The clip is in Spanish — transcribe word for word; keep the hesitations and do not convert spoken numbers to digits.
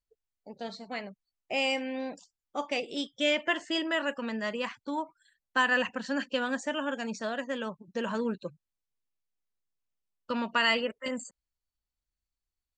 Entonces, bueno, em, ok, ¿y qué perfil me recomendarías tú para las personas que van a ser los organizadores de los, de los adultos? Como para ir pensando.